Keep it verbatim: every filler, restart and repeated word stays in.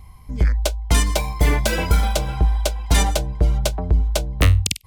Nie.